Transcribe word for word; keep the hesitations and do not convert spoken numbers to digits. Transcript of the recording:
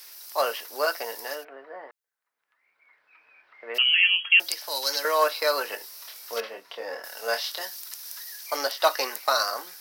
I was working at Nerdler there. twenty-four when the Royal Chosen was at uh, Leicester, on the stocking farm.